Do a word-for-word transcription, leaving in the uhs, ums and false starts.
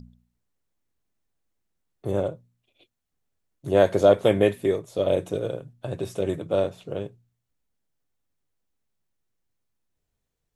Yeah. Yeah, because I play midfield, so I had to I had to study the best, right?